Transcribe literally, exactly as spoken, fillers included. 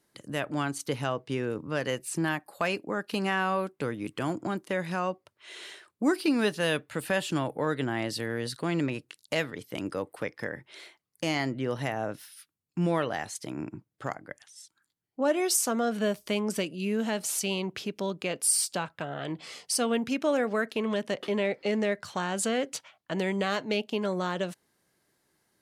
that wants to help you, but it's not quite working out or you don't want their help, working with a professional organizer is going to make everything go quicker, and you'll have more lasting progress. What are some of the things that you have seen people get stuck on? So when people are working with it in, a, in their closet and they're not making a lot of